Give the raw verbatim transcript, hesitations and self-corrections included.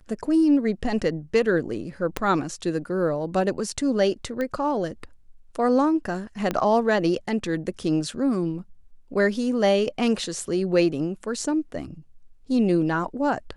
The queen repented bitterly her promise to the girl, but it was too late to recall it, for Lanka had already entered the king's room, where he lay anxiously waiting for something, he knew not what.